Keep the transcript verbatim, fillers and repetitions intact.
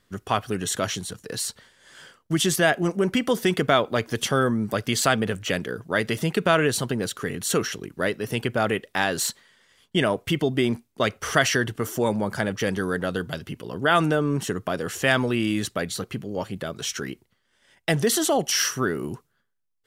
popular discussions of this, which is that when, when people think about like the term, like the assignment of gender, right, they think about it as something that's created socially, right? They think about it as, you know, people being like pressured to perform one kind of gender or another by the people around them, sort of by their families, by just like people walking down the street. And this is all true.